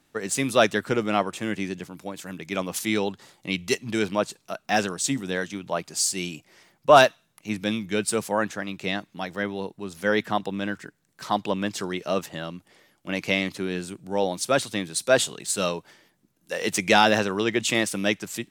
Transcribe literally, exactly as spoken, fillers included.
It seems like there could have been opportunities at different points for him to get on the field, and he didn't do as much uh, as a receiver there as you would like to see. But he's been good so far in training camp. Mike Vrabel was very complimentary, complimentary of him when it came to his role on special teams especially. So it's a guy that has a really good chance to make the